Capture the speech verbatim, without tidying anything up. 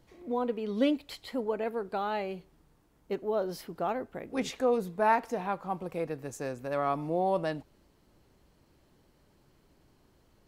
want to be linked to whatever guy it was who got her pregnant. Which goes back to how complicated this is. There are more than